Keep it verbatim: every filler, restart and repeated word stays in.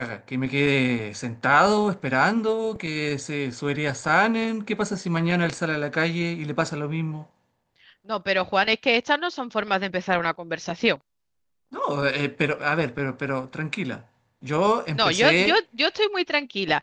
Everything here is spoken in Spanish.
Ah, que me quede sentado esperando que se, su herida sanen. ¿Qué pasa si mañana él sale a la calle y le pasa lo mismo? No, pero Juan, es que estas no son formas de empezar una conversación. No, eh, pero, a ver, pero, pero, tranquila. Yo No, yo, yo, empecé, yo estoy muy tranquila.